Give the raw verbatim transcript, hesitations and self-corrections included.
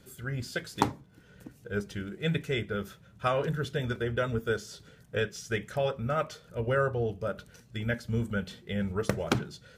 three sixty as to indicate of how interesting that they've done with this. It's, they call it not a wearable, but the next movement in wristwatches.